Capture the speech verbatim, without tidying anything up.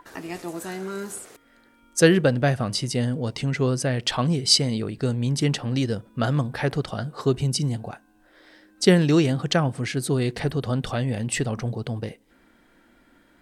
ありがとうございます。在日本的拜访期间，我听说在长野县有一个民间成立的满蒙开拓团和平纪念馆。见刘岩和丈夫是作为开拓团团员去到中国东北，